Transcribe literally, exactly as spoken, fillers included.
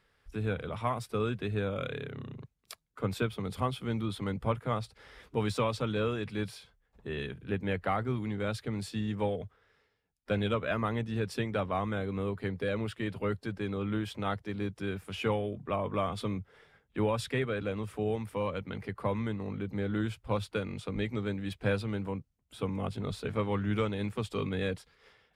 det her, eller har stadig det her øh, koncept som en transfervindue, som en podcast, hvor vi så også har lavet et lidt, øh, lidt mere gakket univers, kan man sige, hvor der netop er mange af de her ting, der er varemærket med, okay, det er måske et rygte, det er noget løs snak, det er lidt øh, for sjov, bla bla, som jo også skaber et eller andet forum for, at man kan komme med nogle lidt mere løse påstande, som ikke nødvendigvis passer, men hvor, som Martin også sagde før, hvor lytterne er indforstået med, at